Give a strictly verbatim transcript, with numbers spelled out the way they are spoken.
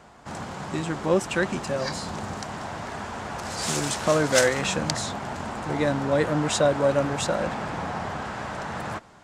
These are both turkey tails. So there's color variations. Again, white underside, white underside.